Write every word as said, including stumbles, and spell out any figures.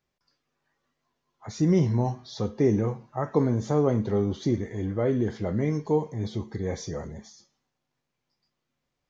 Asimismo, Sotelo ha comenzado a introducir el baile flamenco en sus creaciones.